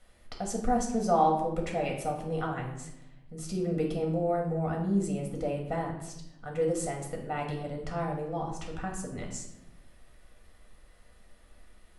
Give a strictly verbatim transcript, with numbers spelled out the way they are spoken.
A suppressed resolve will betray itself in the eyes, and Stephen became more and more uneasy as the day advanced, under the sense that Maggie had entirely lost her passiveness.